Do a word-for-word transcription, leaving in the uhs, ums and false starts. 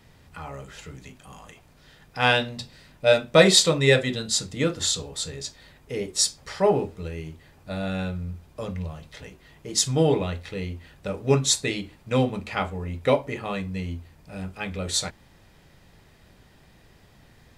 arrow through the eye. And uh, based on the evidence of the other sources, it's probably um, unlikely. It's more likely that once the Norman cavalry got behind the um, Anglo-Saxon